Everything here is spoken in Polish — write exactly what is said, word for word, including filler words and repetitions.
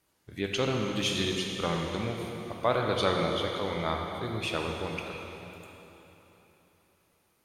"Wieczorem ludzie siedzieli przed bramami domów, a pary leżały nad rzeką na wyłysiałych łączkach."